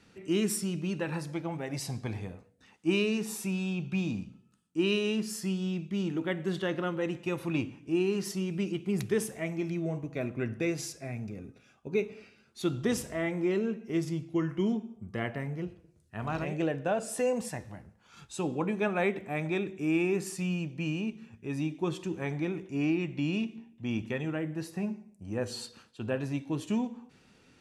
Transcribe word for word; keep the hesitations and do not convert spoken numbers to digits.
A C B, that has become very simple here. A C B, A C B, look at this diagram very carefully. A C B, it means this angle you want to calculate, this angle. Okay, so this angle is equal to that angle. Am I right? Angle at the same segment. So what you can write, angle A C B is equals to angle A D B. Can you write this thing? Yes. So that is equals to